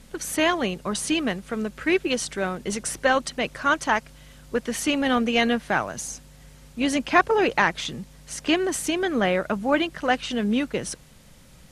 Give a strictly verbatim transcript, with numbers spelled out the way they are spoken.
of saline or semen from the previous drone is expelled to make contact with the semen on the endophallus. Using capillary action, skim the semen layer, avoiding collection of mucus